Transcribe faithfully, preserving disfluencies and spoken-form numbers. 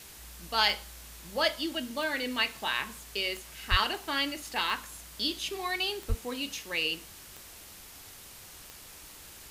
But what you would learn in my class is how to find the stocks each morning before you trade,